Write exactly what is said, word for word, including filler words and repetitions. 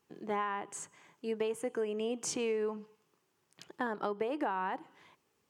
that you basically need to um, obey God